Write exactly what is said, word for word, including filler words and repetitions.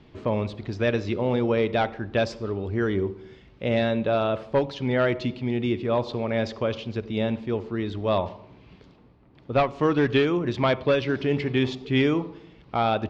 phones, because that is the only way Doctor Dessler will hear you. And uh, folks from the R I T community, if you also want to ask questions at the end, feel free as well. Without further ado, it is my pleasure to introduce to you uh, the